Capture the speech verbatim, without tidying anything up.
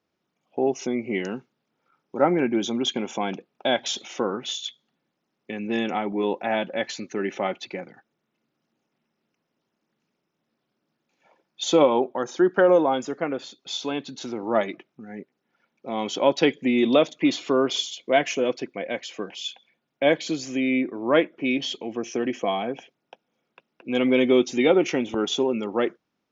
whole thing here. What I'm going to do is I'm just going to find x first, and then I will add x and thirty-five together. So our three parallel lines, they're kind of slanted to the right, right? Um, so I'll take the left piece first. Well, actually, I'll take my x first. X is the right piece over thirty-five. And then I'm going to go to the other transversal in the right